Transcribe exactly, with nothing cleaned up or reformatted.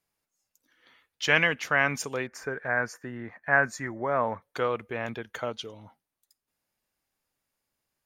Jenner translates it as the "As You Will" gold-banded cudgel.